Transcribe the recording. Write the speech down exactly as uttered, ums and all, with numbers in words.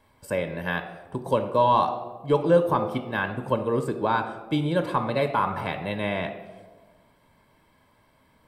เซนนะฮะทุกคนก็ยกเลิกความคิดนั้นทุกคนก็รู้สึกว่าปีนี้เราทำไม่ได้ตามแผนแน่ๆ